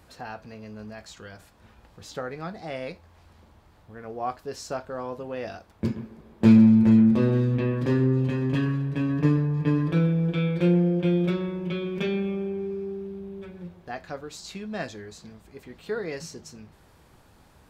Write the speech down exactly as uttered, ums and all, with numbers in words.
what's happening in the next riff. We're starting on A. We're going to walk this sucker all the way up. That covers two measures, and if you're curious, it's in